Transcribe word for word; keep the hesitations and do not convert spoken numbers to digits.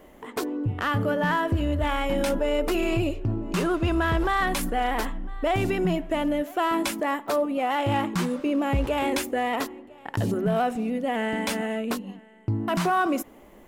I go love you die, oh baby. You be my master, baby me penny faster. Oh yeah, yeah, you be my gangster. I go love you die, I promise.